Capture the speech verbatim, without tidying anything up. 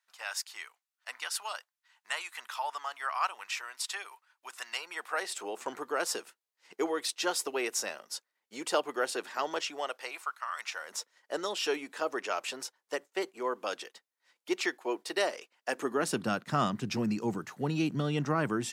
CastQ. And guess what? Now you can call them on your auto insurance too, with the Name Your Price tool from Progressive. It works just the way it sounds. You tell Progressive how much you want to pay for car insurance, and they'll show you coverage options that fit your budget. Get your quote today at Progressive dot com to join the over twenty-eight million drivers